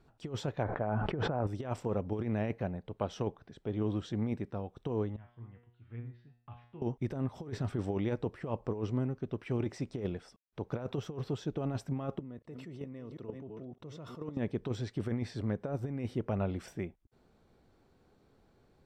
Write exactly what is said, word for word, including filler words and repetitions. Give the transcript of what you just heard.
και όσα κακά και όσα αδιάφορα μπορεί να έκανε το Πασόκ της περίοδου Σιμίτη τα οκτώ εννιά χρόνια που κυβέρνησε, αυτό ήταν χωρίς αμφιβολία το πιο απρόσμενο και το πιο ρηξικέλευθο. Το κράτος όρθωσε το ανάστημά του με τέτοιο γενναίο τρόπο που τόσα χρόνια και τόσες κυβερνήσεις μετά δεν έχει επαναληφθεί.